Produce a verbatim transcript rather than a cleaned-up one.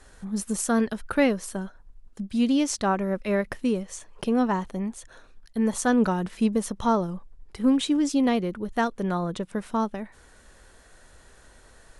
was the son of Creusa, the beauteous daughter of Erechtheus, king of Athens, and the sun god Phoebus Apollo, to whom she was united without the knowledge of her father.